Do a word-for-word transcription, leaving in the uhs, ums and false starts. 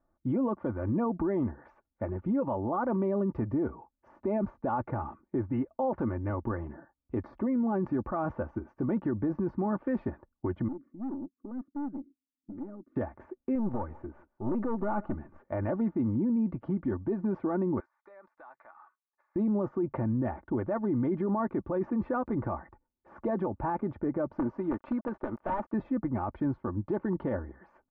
You look for the no-brainers, and if you have a lot of mailing to do, Stamps dot com is the ultimate no-brainer. It streamlines your processes to make your business more efficient, which makes you less busy. Mail checks, invoices, legal documents, and everything you need to keep your business running with Stamps dot com. Seamlessly connect with every major marketplace and shopping cart. Schedule package pickups and see your cheapest and fastest shipping options from different carriers.